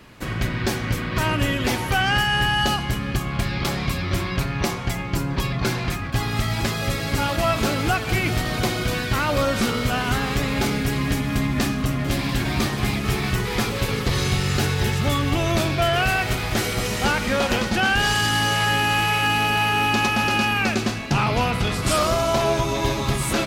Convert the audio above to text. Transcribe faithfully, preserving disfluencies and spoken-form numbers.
I nearly fell. I wasn't lucky, I was alive. Just one look back, I could have died. I was a soul.